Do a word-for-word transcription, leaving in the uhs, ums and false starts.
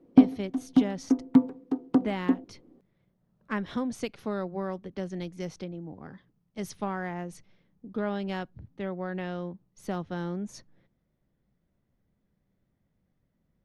if it's just that I'm homesick for a world that doesn't exist anymore. As far as growing up, there were no cell phones.